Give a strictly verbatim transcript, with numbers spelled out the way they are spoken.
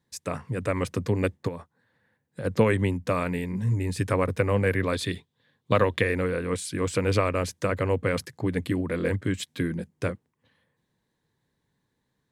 ja tämmöistä tunnettua toimintaa, niin, niin sitä varten on erilaisia varokeinoja, joissa, joissa ne saadaan sitten aika nopeasti kuitenkin uudelleen pystyyn. Että